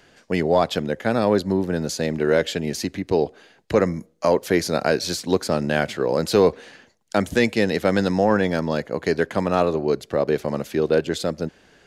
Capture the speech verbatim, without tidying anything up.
when you watch them, they're kind of always moving in the same direction. You see people put them out facing, it just looks unnatural. And so I'm thinking if I'm in the morning, I'm like, okay, they're coming out of the woods probably if I'm on a field edge or something.